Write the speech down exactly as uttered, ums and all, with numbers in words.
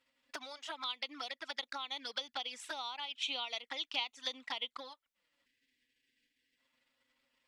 மூன்றாம் ஆண்டின் மருத்துவத்திற்கான நோபல் பரிசு ஆராய்ச்சியாளர்கள் கேட்லின் கரிக்கோ